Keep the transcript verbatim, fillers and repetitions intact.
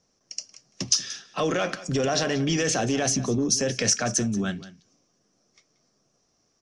Haurrak jolasaren bidez adieraziko du zer kezkatzen duen.